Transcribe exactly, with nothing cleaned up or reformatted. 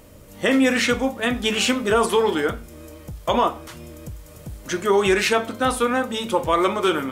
Hem yarış yapıp hem gelişim biraz zor oluyor. Ama çünkü o yarış yaptıktan sonra bir toparlanma dönemi